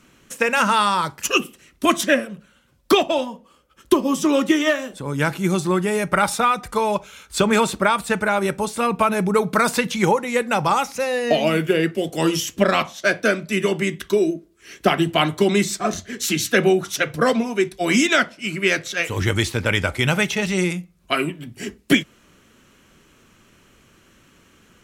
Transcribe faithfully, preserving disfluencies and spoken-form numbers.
Jste nahák. Pojď sem. Koho? Toho zloděje. Co, jakýho zloděje, prasátko? Co mi ho správce právě poslal, pane, budou prasečí hody jedna báseň. Ale dej pokoj s prasetem, ty dobytku. Tady pan komisař si s tebou chce promluvit o jinakých věcech. Cože, vy jste tady taky na večeři? Aj, pi...